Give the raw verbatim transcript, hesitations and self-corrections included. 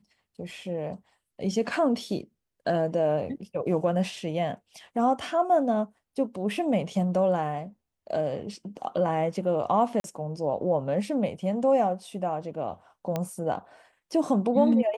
就是一些抗体呃的有有关的实验，然后他们呢就不是每天都来呃来这个 office 工作，我们是每天都要去到这个公司的，就很不公平的